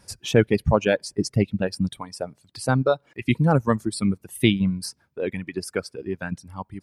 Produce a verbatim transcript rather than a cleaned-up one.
showcase projects. It's taking place on the twenty-seventh of December. If you can kind of run through some of the themes that are going to be discussed at the event and how people